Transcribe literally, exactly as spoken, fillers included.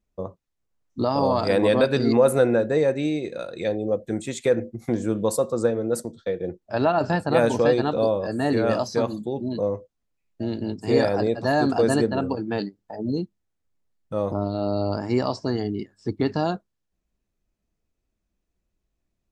اه. لا اه، هو يعني الموضوع اعداد تقيل. الموازنه النقديه دي آه، يعني ما بتمشيش كده مش بالبساطه زي ما الناس متخيلين. لا لا، فيها فيها تنبؤ، فيها شويه تنبؤ اه مالي هي فيها فيها اصلا. خطوط مم. اه مم. فيها هي يعني ايه اداه تخطيط اداه كويس جدا. للتنبؤ المالي، فاهمني؟ اه. فهي اصلا يعني فكرتها